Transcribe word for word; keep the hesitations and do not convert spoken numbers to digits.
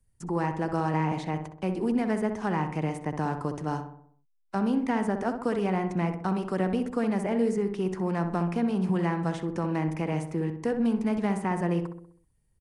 Glasgow átlaga alá esett, egy úgynevezett halálkeresztet alkotva. A mintázat akkor jelent meg, amikor a bitcoin az előző két hónapban kemény hullámvasúton ment keresztül, több mint negyven százalék